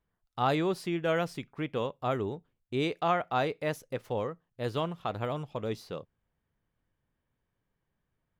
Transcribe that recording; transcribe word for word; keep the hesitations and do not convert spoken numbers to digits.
আই অ' চিৰ দ্বাৰা স্বীকৃত আৰু এ আৰ আই এছ এফৰ এজন সাধাৰণ সদস্য।